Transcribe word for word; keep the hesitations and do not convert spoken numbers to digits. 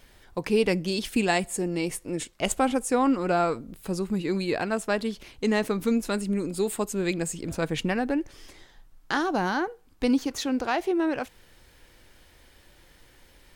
okay, dann gehe ich vielleicht zur nächsten S-Bahn-Station oder versuche mich irgendwie andersweitig innerhalb von fünfundzwanzig Minuten so fortzubewegen, dass ich im Zweifel schneller bin. Aber bin ich jetzt schon drei, vier Mal mit auf